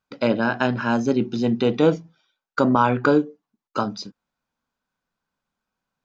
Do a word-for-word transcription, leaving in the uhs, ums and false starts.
era and has a representative comarcal council.